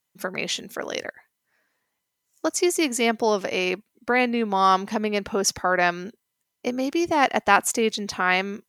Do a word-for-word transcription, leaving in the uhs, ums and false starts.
information for later. Let's use the example of a brand new mom coming in postpartum. It may be that at that stage in time,